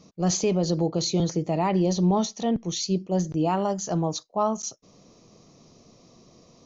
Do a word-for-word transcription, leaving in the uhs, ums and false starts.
Les seves evocacions literàries mostren possibles diàlegs amb els quals